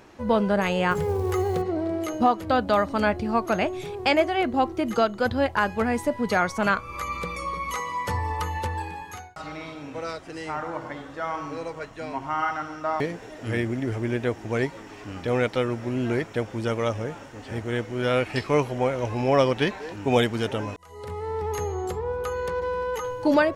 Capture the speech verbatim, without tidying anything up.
বন্দনা এয়া ভক্ত দৰ্শনাৰ্থীসকলে এনেদৰে ভক্তিত গদগদ হৈ আগবঢ়াইছে পূজা অৰ্চনা হেৰি বুলি ভাবিলে তেওঁ কুমাৰীক তেওঁৰ এটা ৰূপ বুলি লৈ তেওঁ পূজা কৰা হয় সেই কৰি পূজাৰ শেষৰ সময় হোমৰ আগতে কুমাৰী পূজাটো আমাৰ কুমাৰী